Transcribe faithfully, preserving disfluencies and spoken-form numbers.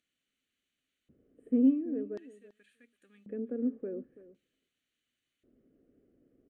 Sí, me parece perfecto, me encantan los juegos.